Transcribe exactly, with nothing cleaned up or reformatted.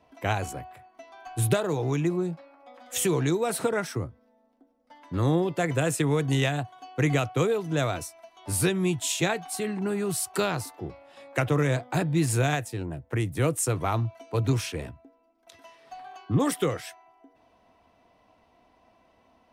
Казак, здоровы ли вы? Все ли у вас хорошо? Ну, тогда сегодня я приготовил для вас замечательную сказку, которая обязательно придется вам по душе. Ну что ж,